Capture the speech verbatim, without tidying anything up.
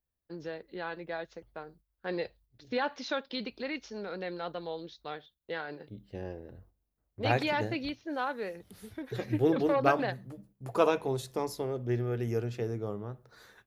bence yani gerçekten. Hani siyah tişört giydikleri için mi önemli adam olmuşlar yani? Yani Ne belki giyerse de giysin abi. bunu, bunu Problem ben ne? bu, bu kadar konuştuktan sonra benim öyle yarın şeyde görmen.